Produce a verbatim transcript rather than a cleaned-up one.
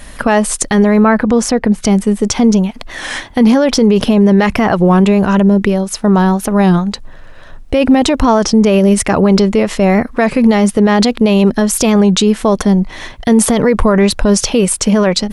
quest and the remarkable circumstances attending it, and Hillerton became the mecca of wandering automobiles for miles around. Big metropolitan dailies got wind of the affair, recognized the magic name of Stanley G. Fulton, and sent reporters post-haste to Hillerton.